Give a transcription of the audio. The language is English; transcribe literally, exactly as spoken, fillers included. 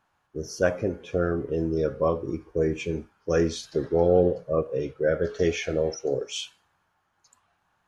The second term in the above equation plays the role of a gravitational force.